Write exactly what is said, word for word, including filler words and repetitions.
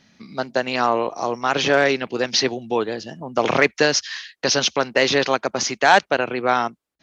mantenir el, el marge i no podem ser bombolles. Eh? Un dels reptes que se'ns planteja és la capacitat per arribar